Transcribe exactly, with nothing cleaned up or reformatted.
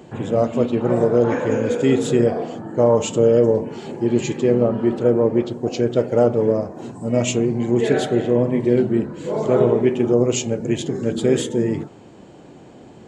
Zahvat je vrlo velike investicije, kao što je evo idući tjedan bi trebao biti početak radova na našoj industrijskoj zoni gdje bi trebalo biti dovršene pristupne ceste i